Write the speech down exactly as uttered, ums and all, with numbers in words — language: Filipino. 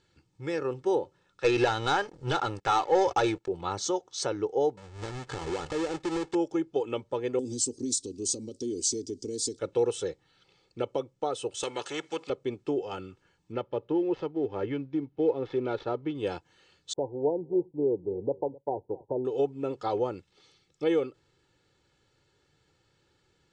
Meron po. Kailangan na ang tao ay pumasok sa loob ng kawan. Kaya ang tinutukoy po ng Panginoong Hesukristo do sa Mateo seven thirteen fourteen na pagpasok sa makipot na pintuan na patungo sa buhay, yun din po ang sinasabi niya sa Juan nineteen na pagpasok sa loob ng kawan. Ngayon,